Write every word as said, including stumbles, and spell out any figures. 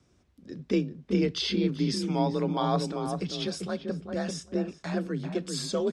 they they achieve these small little milestones. It's just like the best thing ever. You get so